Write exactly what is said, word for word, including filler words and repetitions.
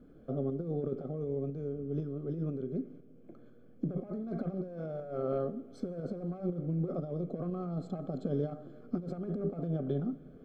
அங்கே வந்து ஒரு தகவல்கள் வந்து வெளியில் வெளியில் வந்திருக்கு. இப்போ பார்த்தீங்கன்னா கடந்த சில சில மாதங்களுக்கு முன்பு, அதாவது கொரோனா ஸ்டார்ட் ஆச்சா இல்லையா, அந்த சமயத்தில் பார்த்தீங்க அப்படின்னா